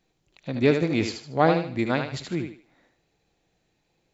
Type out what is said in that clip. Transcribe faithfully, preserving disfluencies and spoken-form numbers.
And the other thing is, why deny history?